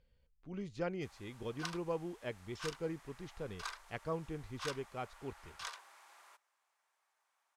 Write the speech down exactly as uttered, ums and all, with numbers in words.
Police জানিয়েছে, গজেন্দ্রবাবু এক বেসরকারি প্রতিষ্ঠানে অ্যাকাউন্টেন্ট হিসাবে কাজ করতেন।